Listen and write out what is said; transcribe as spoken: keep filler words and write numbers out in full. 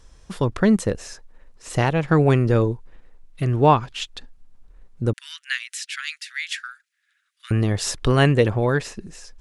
The beautiful princess sat at her window and watched the bold knights trying to reach her on their splendid horses.